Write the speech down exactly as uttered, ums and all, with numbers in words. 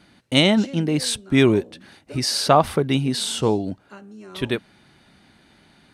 and in the Spirit he suffered in his soul to the